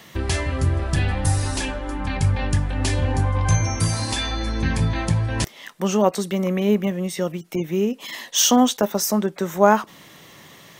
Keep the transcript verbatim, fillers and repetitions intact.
Bonjour à tous bien-aimés, bienvenue sur Vic T V. Change ta façon de te voir.